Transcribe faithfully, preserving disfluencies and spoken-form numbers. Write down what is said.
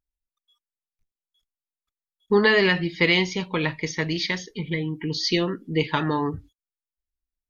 Una de las diferencias con las quesadillas es la inclusión de jamón.